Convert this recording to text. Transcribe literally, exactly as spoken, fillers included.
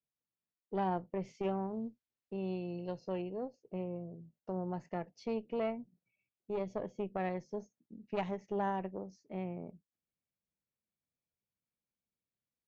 la presión y los oídos, eh, como mascar chicle y eso, sí, para esos viajes largos, eh,